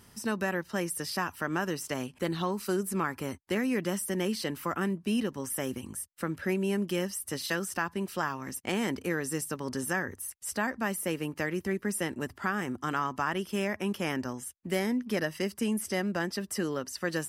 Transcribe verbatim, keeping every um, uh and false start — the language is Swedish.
There's no better place to shop for Mother's Day than Whole Foods Market. They're your destination for unbeatable savings. From premium gifts to show-stopping flowers and irresistible desserts. Start by saving thirty-three percent with Prime on all body care and candles. Then get a fifteen-stem bunch of tulips for just